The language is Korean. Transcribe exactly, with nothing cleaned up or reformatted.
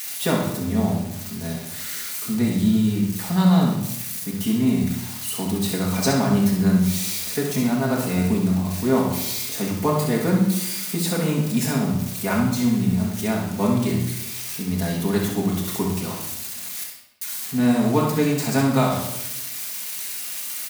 쉽지 않거든요. 네. 근데 이 편안한 느낌이 저도 제가 가장 많이 듣는 트랙 중에 하나가 되고 있는 것 같고요. 자, 육 번 트랙은 피처링 이상훈, 양지웅님이 함께한 먼 길입니다. 이 노래 두 곡을 또 듣고 올게요. 네, 오 번 트랙인 자장가.